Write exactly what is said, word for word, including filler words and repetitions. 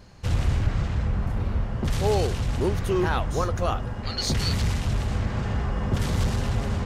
Hold. Move to house. One o'clock. Understood.